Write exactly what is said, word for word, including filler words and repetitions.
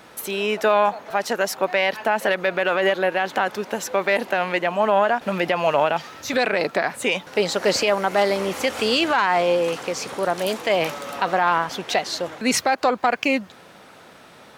Vestito, facciata scoperta, sarebbe bello vederla in realtà tutta scoperta, non vediamo l'ora, non vediamo l'ora. Ci verrete? Sì. Penso che sia una bella iniziativa e che sicuramente avrà successo. Rispetto al parcheggio